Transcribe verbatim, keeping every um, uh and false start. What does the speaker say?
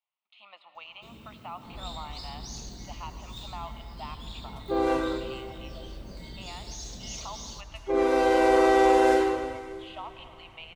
Team is waiting for South Carolina to have him come out in back truck for Haley, and he helped with the shockingly made